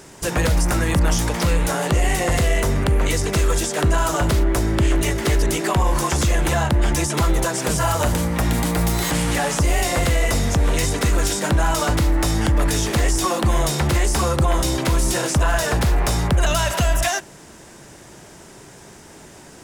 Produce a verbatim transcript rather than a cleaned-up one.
Заберет, остановив наши котлы на лень. Если ты хочешь скандала, нет, нету никого хуже, чем я. Ты сама мне так сказала. Я здесь, если ты хочешь скандала. Покажи весь свой гон, весь свой гон, пусть все растает.